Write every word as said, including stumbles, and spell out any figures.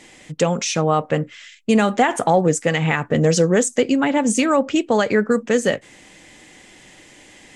don't show up. And, you know, that's always going to happen. There's a risk that you might have zero people at your group visit.